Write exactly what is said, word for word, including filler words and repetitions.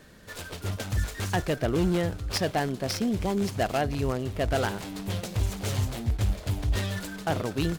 A Catalunya, setanta-cinc anys de ràdio en català. A Rubí,